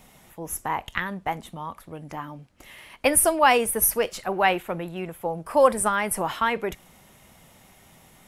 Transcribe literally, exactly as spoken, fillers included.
full spec and benchmarks run down. In some ways, the switch away from a uniform core design to a hybrid